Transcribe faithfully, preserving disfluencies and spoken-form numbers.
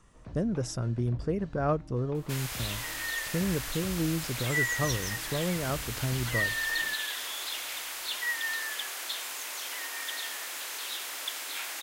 Then the sunbeam played about the little green plant, turning the pale leaves a darker color and swelling out the tiny buds.